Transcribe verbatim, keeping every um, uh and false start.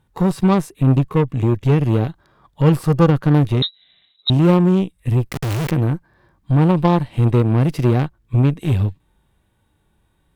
Cosmas ᱤᱱᱰᱤᱠᱚᱯ ᱞᱤᱭᱩᱴᱤᱭᱟᱨ ᱨᱮᱭᱟᱜ ᱚᱞ ᱥᱚᱫᱚᱨ ᱟᱠᱟᱱᱟ ᱡᱮ ᱞᱤᱭᱟᱢᱤ ᱨᱤᱠᱟ ᱛᱟᱦᱮᱸ ᱠᱟᱱᱟ ᱢᱟᱞᱟᱵᱟᱨ ᱦᱮᱸᱫᱮ ᱢᱟᱹᱨᱤᱪ ᱨᱮᱭᱟᱜ ᱢᱤᱫ ᱮᱦᱚᱵ ᱾